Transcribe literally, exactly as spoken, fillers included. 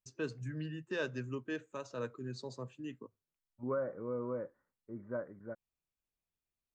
espèce d'humilité à développer face à la connaissance infinie, quoi. Ouais, ouais, ouais. Exact, exact.